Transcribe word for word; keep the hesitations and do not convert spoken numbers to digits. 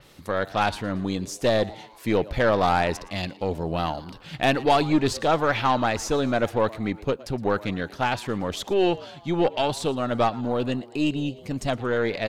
For our classroom, we instead feel paralyzed and overwhelmed. And while you discover how my silly metaphor can be put to work in your classroom or school, you will also learn about more than eighty contemporary